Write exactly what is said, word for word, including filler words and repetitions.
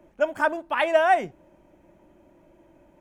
รำคาญมึงไปเลย